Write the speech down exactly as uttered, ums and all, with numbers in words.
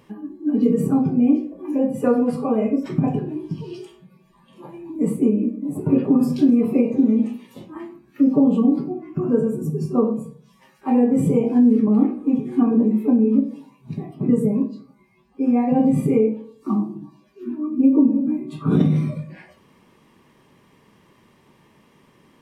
na direção também, agradecer aos meus colegas do departamento. Esse, esse percurso que me é feito, né, em conjunto com todas essas pessoas. Agradecer a minha irmã, em nome da minha família, que está aqui presente. E agradecer ao meu amigo, meu médico.